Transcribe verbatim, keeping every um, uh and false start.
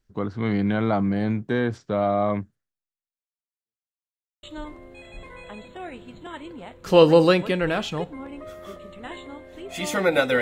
¿Cuál se me viene a la mente? Está... No, I'm sorry, he's not in yet. Clola Link International. Good morning, Link International. Please She's hold. from another